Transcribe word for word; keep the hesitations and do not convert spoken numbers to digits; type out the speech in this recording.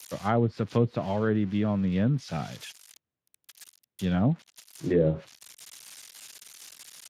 So I was supposed to already be on the inside. You know? Yeah.